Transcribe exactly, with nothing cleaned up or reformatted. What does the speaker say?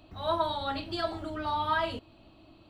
โอ้โหนิดเดียวมึงดูรอย